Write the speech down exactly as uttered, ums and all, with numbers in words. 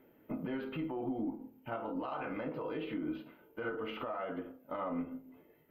There's people who have a lot of mental issues that are prescribed um,